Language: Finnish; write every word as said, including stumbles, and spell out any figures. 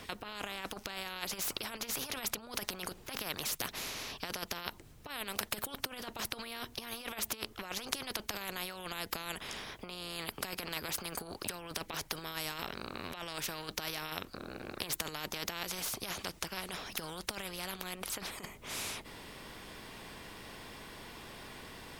baareja, pubeja, siis ihan siis hirveästi muutakin niinku tekemistä. Ja tota, paljon on kaikkea kulttuuritapahtumia, ihan hirveästi, varsinkin nyt totta kai näin joulun aikaan, niin kaiken näköistä niinku joulutapahtumaa ja valoshowta ja installaatioita. Siis, ja totta kai no, joulutori vielä mainitsen.